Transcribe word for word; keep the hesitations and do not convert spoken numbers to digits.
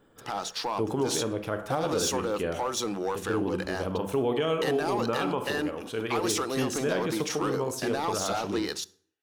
past Trump. Då kommer också ändra karaktären väldigt mycket beroende på vem man frågar och, och när man frågar också. I was certainly hoping that would be true. And now sadly it's